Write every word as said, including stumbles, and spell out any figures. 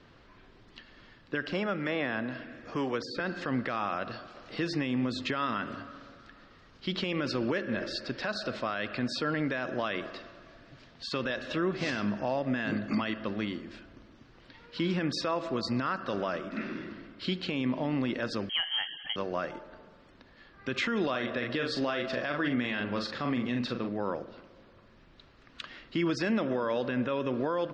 There came a man who was sent from God. His name was John. He came as a witness to testify concerning that light, so that through him all men might believe. He himself was not the light. He came only as a witness of the light. The true light that gives light to every man was coming into the world. He was in the world, and though the world